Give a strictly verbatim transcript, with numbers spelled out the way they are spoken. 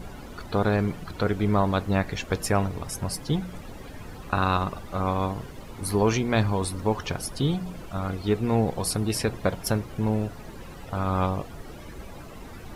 ktoré, ktorý by mal mať nejaké špeciálne vlastnosti a uh, zložíme ho z dvoch častí. Uh, jednu osemdesiat percent uh,